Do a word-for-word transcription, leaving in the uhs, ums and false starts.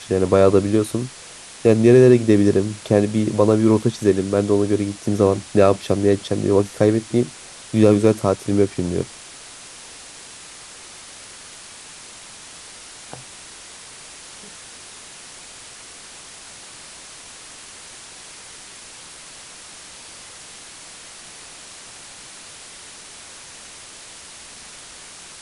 Yani bayağı da biliyorsun. Yani nerelere gidebilirim? Kendi bir bana bir rota çizelim. Ben de ona göre gittiğim zaman ne yapacağım, ne edeceğim diye vakit kaybetmeyeyim. Güzel güzel tatilimi yapayım diyorum.